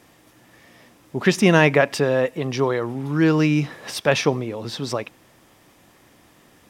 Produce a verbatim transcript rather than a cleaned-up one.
Well, Christy and I got to enjoy a really special meal. This was like